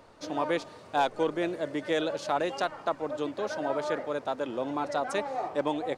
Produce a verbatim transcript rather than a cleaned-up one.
সমাবেশ করবেন বিকেল সাড়ে চারটা পর্যন্ত। সমাবেশের পরে তাদের লং মার্চ আছে এবং